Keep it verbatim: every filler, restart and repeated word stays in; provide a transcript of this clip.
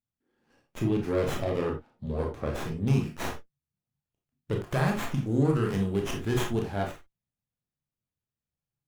to address other more pressing needs. But that's the order in which this would have